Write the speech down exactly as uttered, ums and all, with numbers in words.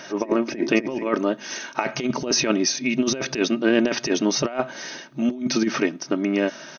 valem, têm valor, não é? Há quem colecione isso. E nos N F Ts, N F Ts não será muito diferente, na minha,